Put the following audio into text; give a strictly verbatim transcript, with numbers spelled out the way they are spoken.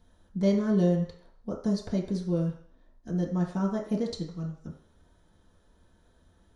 Then I learned what those papers were and that my father edited one of them.